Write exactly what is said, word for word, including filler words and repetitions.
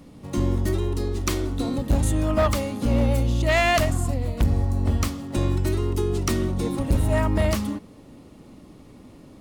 Ton odeur sur l'oreiller, j'ai laissé. Et voulu fermer tout.